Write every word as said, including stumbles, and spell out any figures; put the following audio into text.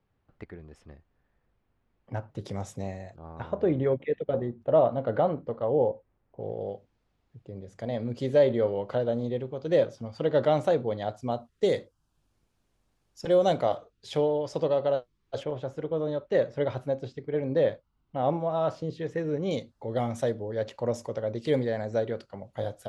ってくるんですね。なってきますね。歯と医あ療系とかで言ったら、なんかがんとかを、こう、なんていうんですかね、無機材料を体に入れることで、そのそれががん細胞に集まって、それをなんか小外側から照射することによって、それが発熱してくれるんで、まあ、あんま侵襲せずにこうがん細胞を焼き殺すことができるみたいな材料とかも開発